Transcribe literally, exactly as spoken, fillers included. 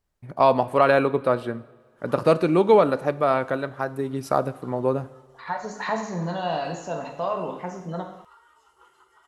اه، محفور عليها اللوجو بتاع الجيم. انت اخترت اللوجو ولا تحب اكلم حد يجي يساعدك في الموضوع ده؟ حاسس حاسس ان انا لسه محتار، وحاسس ان انا